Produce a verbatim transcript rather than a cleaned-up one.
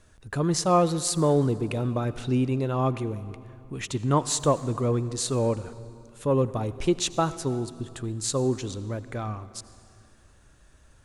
The Commissars of Smolny began by pleading and arguing, which did not stop the growing disorder, followed by pitched battles between soldiers and Red Guards.